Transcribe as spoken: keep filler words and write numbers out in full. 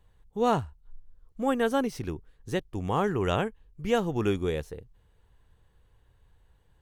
ৱাহ! মই নাজানিছিলো যে তোমাৰ ল'ৰাৰ বিয়া হ'বলৈ গৈ আছে।